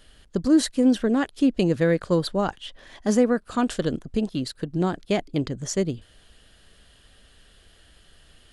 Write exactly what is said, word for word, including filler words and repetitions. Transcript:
The Blueskins were not keeping a very close watch, as they were confident the Pinkies could not get into the city.